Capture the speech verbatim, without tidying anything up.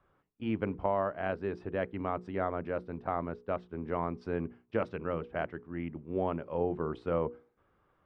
Even par, as is Hideki Matsuyama, Justin Thomas, Dustin Johnson, Justin Rose, Patrick Reed, one over. So